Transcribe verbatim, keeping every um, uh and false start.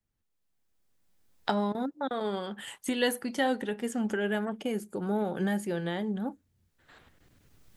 Oh, sí lo he escuchado, creo que es un programa que es como nacional, ¿no?